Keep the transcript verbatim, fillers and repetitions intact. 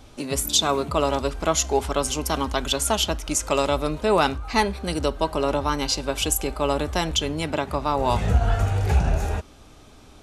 i wystrzały kolorowych proszków. Rozrzucano także saszetki z kolorowym pyłem. Chętnych do pokolorowania się we wszystkie kolory tęczy nie brakowało.